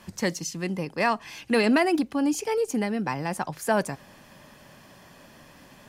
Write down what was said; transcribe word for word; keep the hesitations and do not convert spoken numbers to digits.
붙여주시면 되고요. 근데 웬만한 기포는 시간이 지나면 말라서 없어져요.